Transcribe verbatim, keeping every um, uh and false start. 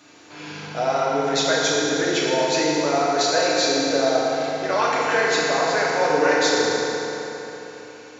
uh, with respect to individual or team uh, mistakes. And uh, you know, I'll give credit to Barnsley. I thought they were excellent.